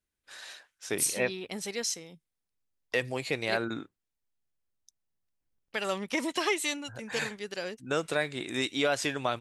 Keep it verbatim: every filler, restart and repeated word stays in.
Sí, es, Sí, en serio sí. es muy Y, genial. perdón, ¿qué me estabas diciendo? Te interrumpí otra vez. No, tranqui, i- iba a decir más.